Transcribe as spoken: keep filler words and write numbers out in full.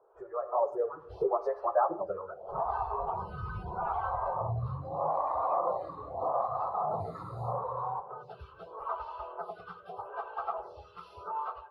Two, you're right, call us zero one eight one six one thousand. I'll take over.